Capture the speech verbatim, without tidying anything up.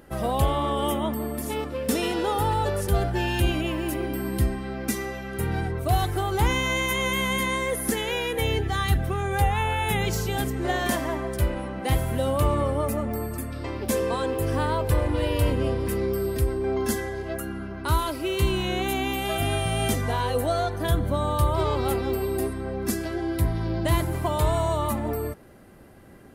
Calls me, Lord, to thee, for cleansing in thy precious blood that flowed on Calvary. I hear thy welcome voice that calls